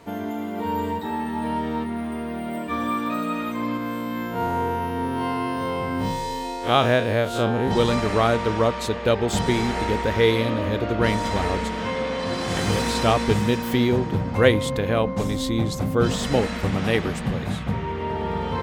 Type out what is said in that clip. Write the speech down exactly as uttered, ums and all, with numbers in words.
God had to have somebody willing to ride the ruts at double speed to get the hay in ahead of the rain clouds. He'll stop in midfield and race to help when he sees the first smoke from a neighbor's place.